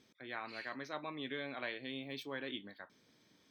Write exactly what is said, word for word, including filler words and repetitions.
พยายามแล้วครับ ไม่ทราบว่ามีเรื่องอะไรให้ ให้ช่วยได้อีกไหมครับ?